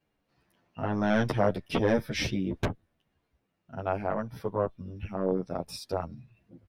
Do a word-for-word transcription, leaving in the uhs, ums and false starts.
I learned how to care for sheep, and I haven't forgotten how that's done.